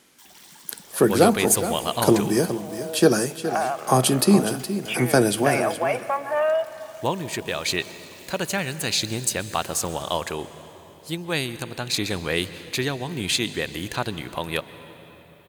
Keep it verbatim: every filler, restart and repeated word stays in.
For example, Colombia, Chile, Argentina, and Venezuela. 王女士表示，她的家人在十年前把她送往澳洲，因为他们当时认为，只要王女士远离她的女朋友，